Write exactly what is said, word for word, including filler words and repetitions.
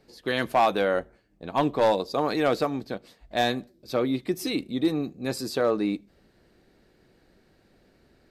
his grandfather, an uncle, someone, you know, someone, and so you could see you didn't necessarily